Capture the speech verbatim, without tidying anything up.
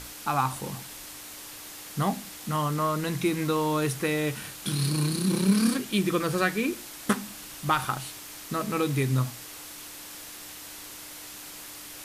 abajo. ¿No? No, no, no entiendo este... Y cuando estás aquí, bajas. No, no lo entiendo.